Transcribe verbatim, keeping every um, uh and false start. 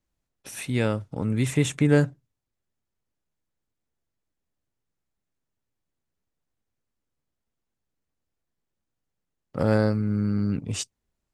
Vier. Und wie viele Spiele? Ähm, ich